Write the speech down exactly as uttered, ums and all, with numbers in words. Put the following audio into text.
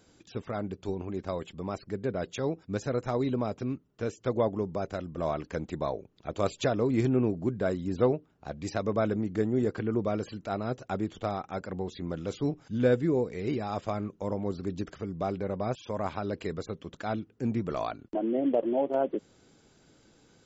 ስፍራ እንድትሆን ሁኔታዎች በማስገደዳቸው መሰረታዊ ልማትም ተስተጓጉሎባታል ብለዋል ከንቲባው። አቶ አስቻለው ይህንኑ ጉዳይ ይዘው አዲስ አበባ ለሚገኙ የክልሉ ባለስልጣናት አቤቱታ አቅርበው ሲመለሱ ለቪኦኤ የአፋን ኦሮሞ ዝግጅት ክፍል ባልደረባ ሶራ ሐለኬ በሰጡት ቃል እንዲህ ብለዋል።